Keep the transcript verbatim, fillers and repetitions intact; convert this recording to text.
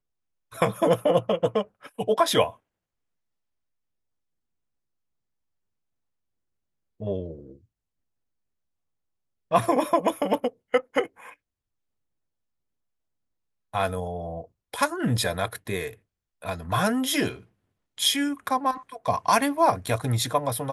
お菓子は？おおー。あの、パンじゃなくて、あの、まんじゅう中華まんとか、あれは逆に時間がそんな